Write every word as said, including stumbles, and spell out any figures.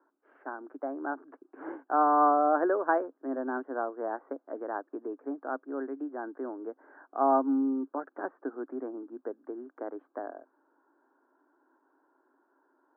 शाम के टाइम आप हेलो हाय, मेरा नाम शदाब गयास है। अगर आप ये देख रहे हैं तो आप ये ऑलरेडी जानते होंगे। पॉडकास्ट होती रहेंगी पर दिल का रिश्ता